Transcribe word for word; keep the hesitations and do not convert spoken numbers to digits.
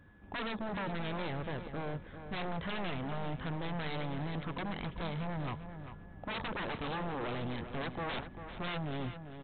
ก็ยกมือดูมาเนี่ยแบบเอองานท่าไหนมึงทำได้ไหมอะไรเงี้ยแม่เขาก็ไม่แอคเซให้มึงหรอกกูว่าคนอื่นอาจจะว่างอยู่อะไรเงี้ยแต่ว่ากูว่างไง